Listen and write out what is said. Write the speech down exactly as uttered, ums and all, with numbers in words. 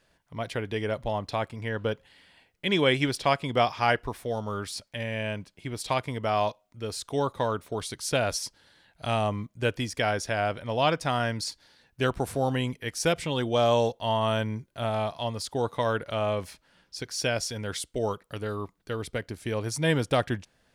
I might try to dig it up while I'm talking here. But anyway, he was talking about high performers, and he was talking about the scorecard for success um, that these guys have. And a lot of times they're performing exceptionally well on uh, on the scorecard of success in their sport or their, their respective field. His name is Doctor